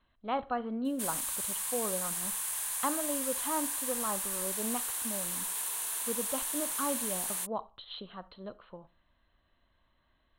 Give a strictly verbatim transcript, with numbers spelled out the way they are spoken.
Led by the new light that had fallen on her, Emily returned to the library the next morning with a definite idea of what she had to look for.